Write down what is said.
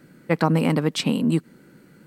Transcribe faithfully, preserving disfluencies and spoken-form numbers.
on the end of a chain. You